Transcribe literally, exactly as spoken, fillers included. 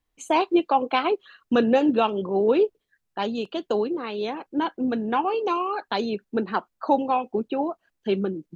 Sát với con cái, mình nên gần gũi, tại vì cái tuổi này á, nó mình nói nó tại vì mình học khôn ngoan của Chúa thì mình